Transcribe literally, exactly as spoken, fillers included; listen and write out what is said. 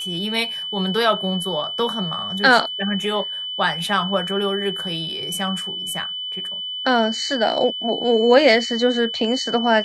题，因为我们都要工作，都很忙，就基嗯本上只有晚上或者周六日可以相处一下这种。嗯，是的，我我我我也是，就是平时的话。